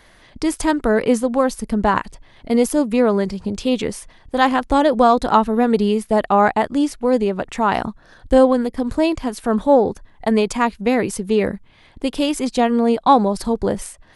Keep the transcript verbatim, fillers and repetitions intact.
Distemper is the worst to combat, and is so virulent and contagious that I have thought it well to offer remedies that are at least worthy of a trial, though when the complaint has firm hold, and the attack very severe, the case is generally almost hopeless.